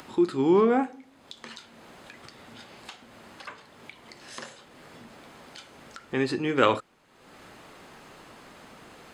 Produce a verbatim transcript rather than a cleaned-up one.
Goed roeren. En is het nu wel